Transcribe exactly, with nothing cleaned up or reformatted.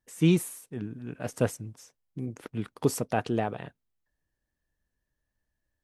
سيس الاساسنز في القصة بتاعت اللعبة يعني.